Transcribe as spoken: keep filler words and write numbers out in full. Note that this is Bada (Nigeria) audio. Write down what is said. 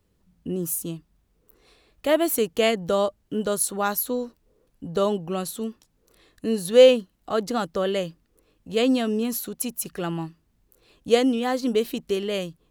nisiɛ kɛ bɛsɛ kɛ dɔ ndɔsua su dɔ ngglɔ su nzue ɔjing ɔtɔlɛ yɛ nyɛ miɛnsu titi klama yɛ nu yazhim bɛfitɛ lɛ